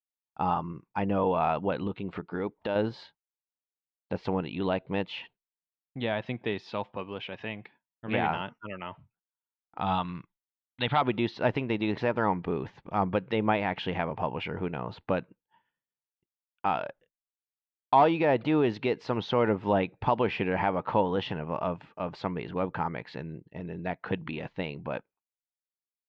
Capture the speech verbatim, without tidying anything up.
Um, I know uh, what Looking for Group does. That's the one that you like, Mitch. Yeah, I think they self-publish. I think, or maybe yeah. not. I don't know. Um, they probably do. I think they do because they have their own booth. Um, but they might actually have a publisher. Who knows? But uh, all you gotta do is get some sort of like publisher to have a coalition of of of somebody's webcomics, and and then that could be a thing. But